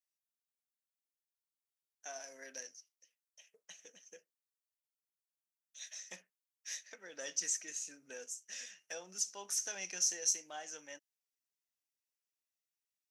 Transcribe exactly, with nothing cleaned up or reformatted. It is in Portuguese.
Ah, é verdade. É verdade, tinha esquecido dessa. É um dos poucos também que eu sei, assim, mais ou menos.